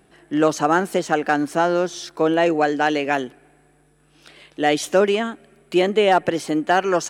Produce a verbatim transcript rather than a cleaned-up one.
los avances alcanzados con la igualdad legal. La historia tiende a presentar los